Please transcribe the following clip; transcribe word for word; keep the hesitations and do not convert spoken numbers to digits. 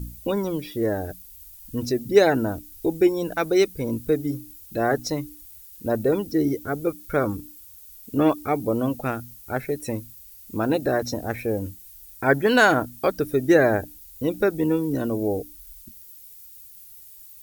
Wonyim hwea. Nche bia na obenyin abaye penpa bi daache na damje yi abepram no abono nkwa ahwete ma ne daache ahwere. Adwena otofa bia nyimpa binum nya no wo